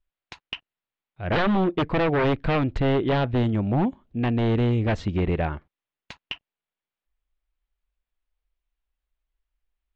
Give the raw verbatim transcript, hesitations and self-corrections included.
Lamu ikoragwo ĩ kaunti ya thĩ nyũmũ na nĩ ĩrĩ gacigĩrĩra.